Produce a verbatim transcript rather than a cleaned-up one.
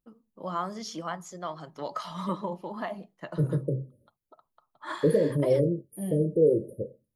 我好像是喜欢吃那种很多口味的，我想台而且湾相嗯，对口